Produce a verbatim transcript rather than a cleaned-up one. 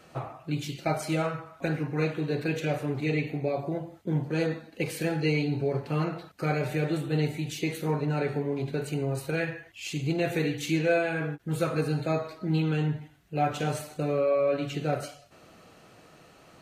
Licitația pentru proiectul de trecere a frontierei cu Baku, un proiect extrem de important care ar fi adus beneficii extraordinare comunității noastre și din nefericire nu s-a prezentat nimeni la această licitație.